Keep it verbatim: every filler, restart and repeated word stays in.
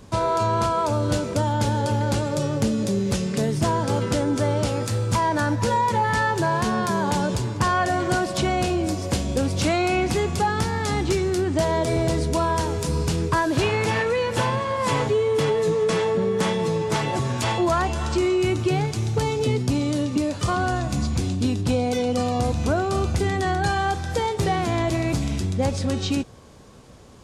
That's what you